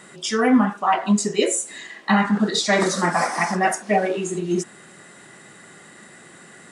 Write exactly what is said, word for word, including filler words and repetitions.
during my flight into this, and I can put it straight into my backpack, and that's very easy to use.